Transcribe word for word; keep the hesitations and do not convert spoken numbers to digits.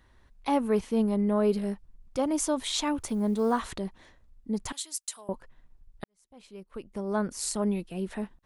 Everything annoyed her. Denisov's shouting and laughter, Natasha's talk, and especially a quick glance Sonia gave her.